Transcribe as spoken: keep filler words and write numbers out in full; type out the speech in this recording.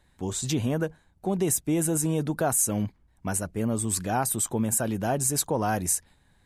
Imposto de renda com despesas em educação, mas apenas os gastos com mensalidades escolares.